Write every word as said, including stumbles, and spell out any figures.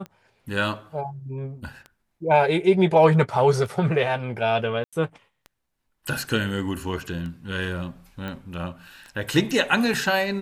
Ja. Ähm, ja, i- irgendwie brauche ich eine Pause vom Lernen gerade, weißt du? Das kann ich mir gut vorstellen. Ja, ja. Ja, da. Da klingt der Angelschein